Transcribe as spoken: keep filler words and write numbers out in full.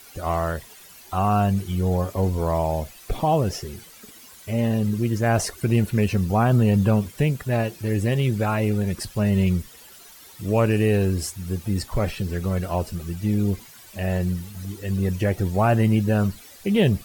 are on your overall policy. And we just ask for the information blindly and don't think that there's any value in explaining what it is that these questions are going to ultimately do and and the objective why they need them. Again,